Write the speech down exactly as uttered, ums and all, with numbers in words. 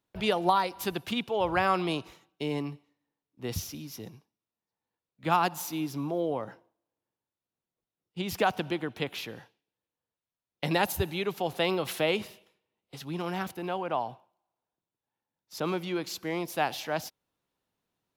be a light to the people around me in this season. God sees more. He's got the bigger picture. And that's the beautiful thing of faith, is we don't have to know it all. Some of you experience that stress